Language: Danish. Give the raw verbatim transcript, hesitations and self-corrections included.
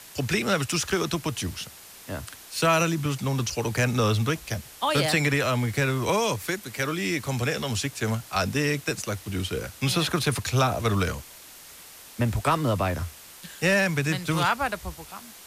Problemet er, hvis du skriver, at du er producer, ja. så er der lige pludselig nogen, der tror, du kan noget, som du ikke kan. Oh, så ja. tænker de, om kan du, åh, fedt, kan du lige komponere noget musik til mig? Ej, det er ikke den slags producer, jeg er. Nu ja. så skal du til at forklare, hvad du laver. Men programmedarbejder? Ja, men det... Men du, du arbejder på programmet?